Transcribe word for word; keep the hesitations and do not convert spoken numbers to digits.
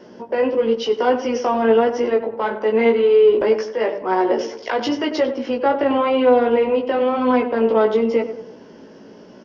pentru licitații sau în relațiile cu partenerii externi mai ales. Aceste certificate noi le emitem nu numai pentru agenții